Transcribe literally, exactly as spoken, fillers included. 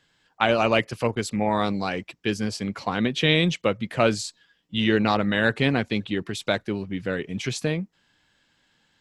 I, I like to focus more on like business and climate change, but because you're not American, I think your perspective will be very interesting.